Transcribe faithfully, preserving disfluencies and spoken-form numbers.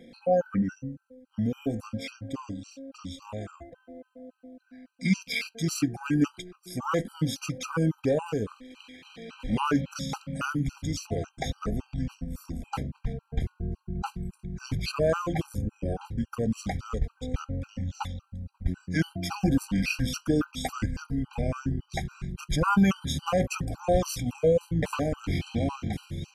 harmony more than she does desire. Each disagreement threatens to turn dire. Lights and dislikes never leave the vent. The child of war becomes accepted in peace. Intuitively she skirts the hidden lines, turning back across long, harsh lines.